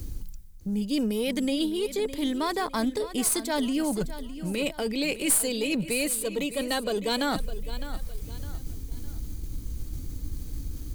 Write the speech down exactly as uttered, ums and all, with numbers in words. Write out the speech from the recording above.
मिगी मेद नेईं ही जे फिल्मा दा अंत इस चाल्ली होग। में अगले हिस्से लेई बेसबरी कन्नै बलगा ना आं।